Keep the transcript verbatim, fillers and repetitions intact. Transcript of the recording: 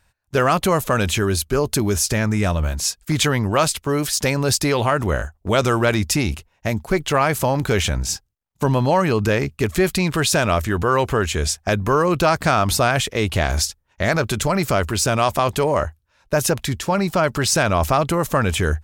Their outdoor furniture is built to withstand the elements, featuring rust-proof stainless steel hardware, weather-ready teak, and quick-dry foam cushions. For Memorial Day, get fifteen percent off your Burrow purchase at burrow.com slash ACAST and up to twenty-five percent off outdoor. That's up to twenty-five percent off outdoor furniture